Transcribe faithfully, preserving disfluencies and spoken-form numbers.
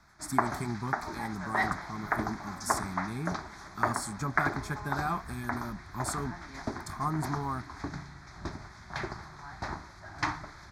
Stephen King book and the Brian De Palma film of the same name. Uh, so jump back and check that out, and uh, also tons more